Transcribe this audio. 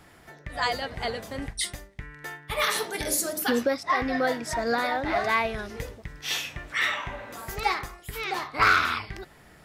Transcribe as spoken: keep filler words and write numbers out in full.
I love elephants. أنا أحب الأسود. The best animal is a lion. A lion.